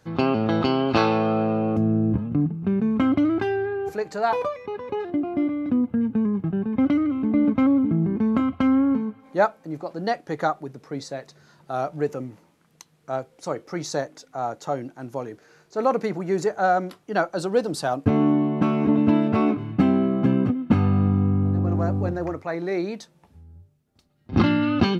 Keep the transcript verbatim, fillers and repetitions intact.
Flick to that. Yep, and you've got the neck pickup with the preset uh, rhythm, uh, sorry, preset uh, tone and volume. So a lot of people use it, um, you know, as a rhythm sound. And then when, when they want to play lead,